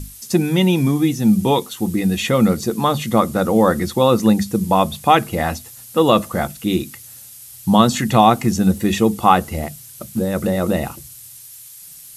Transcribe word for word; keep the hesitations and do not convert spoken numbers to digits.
To many movies and books will be in the show notes at monster talk dot org, as well as links to Bob's podcast, The Lovecraft Geek. Monster Talk is an official podcast. Blah, blah, blah.